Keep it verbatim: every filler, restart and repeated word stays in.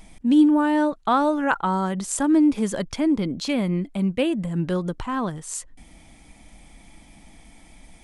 Meanwhile, Al-Ra'ad summoned his attendant jinn and bade them build a palace.